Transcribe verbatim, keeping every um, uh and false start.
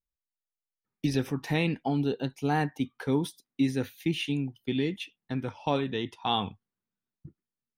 Izafourtein on the Atlantic coast is a fishing village and a holiday town.